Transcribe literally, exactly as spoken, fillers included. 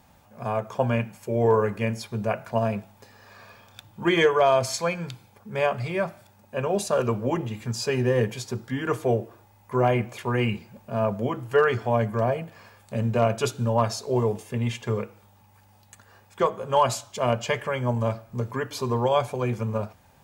uh, comment for or against with that claim. Rear uh, sling mount here, and also the wood you can see there, just a beautiful grade three uh, wood, very high grade, and uh, just nice oiled finish to it. You've got the nice uh, checkering on the, the grips of the rifle, even the